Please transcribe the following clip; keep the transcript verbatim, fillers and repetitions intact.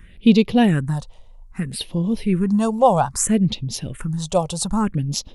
He declared that henceforth he would no more absent himself from his daughter's apartments,